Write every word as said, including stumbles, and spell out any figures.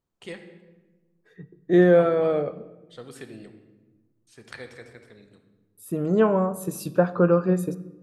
Ok. Et Ah ouais. euh, J'avoue, c'est mignon. C'est très, très, très, très mignon. c'est mignon, hein, c'est super coloré, c'est